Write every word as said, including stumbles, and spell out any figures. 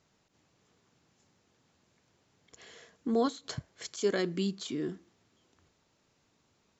мост в терабитию